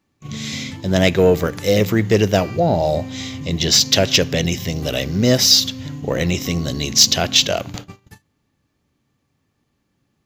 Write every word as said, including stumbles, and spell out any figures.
And then I go over every bit of that wall and just touch up anything that I missed or anything that needs touched up.